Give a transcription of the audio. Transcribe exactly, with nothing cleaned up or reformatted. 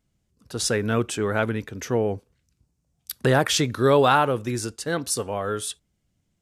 to say no to or have any control. They actually grow out of these attempts of ours